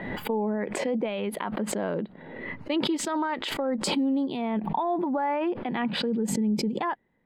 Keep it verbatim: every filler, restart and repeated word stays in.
for today's episode. Thank you so much for tuning in all the way and actually listening to the ep-